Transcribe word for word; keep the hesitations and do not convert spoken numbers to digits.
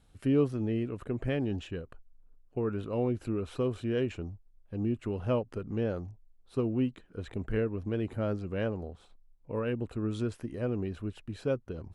feels the need of companionship, for it is only through association and mutual help that men, so weak as compared with many kinds of animals, are able to resist the enemies which beset them.